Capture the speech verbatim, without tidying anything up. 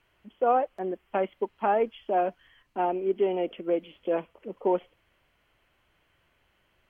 website and the Facebook page, so um, you do need to register, of course.